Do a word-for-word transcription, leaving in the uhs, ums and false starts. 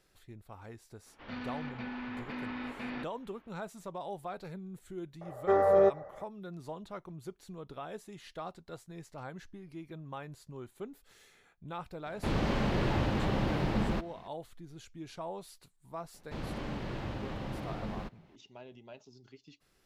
Auf jeden Fall heißt es Daumen drücken. Daumen drücken heißt es aber auch weiterhin für die Wölfe. Am kommenden Sonntag um siebzehn Uhr dreißig startet das nächste Heimspiel gegen Mainz null fünf. Nach der Leistung, wenn du so auf dieses Spiel schaust, was denkst du, wird uns da erwarten? Ich meine, die Mainzer sind richtig